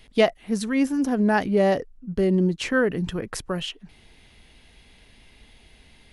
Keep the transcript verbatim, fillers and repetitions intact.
yet his reasons have not yet been matured into expression.